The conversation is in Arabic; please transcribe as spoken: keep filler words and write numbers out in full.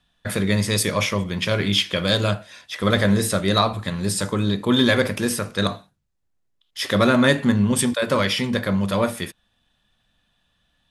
فرجاني ساسي، اشرف بن شرقي، شيكابالا. شيكابالا كان لسه بيلعب، كان لسه كل كل اللعيبه كانت لسه بتلعب. شيكابالا مات من موسم تلاتة وعشرين، ده كان متوفي.